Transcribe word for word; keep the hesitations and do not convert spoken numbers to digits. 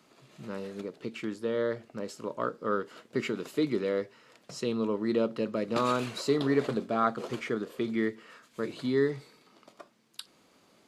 Now you got pictures there, nice little art or picture of the figure there. Same little read up, Dead by Dawn. Same read up in the back, a picture of the figure right here.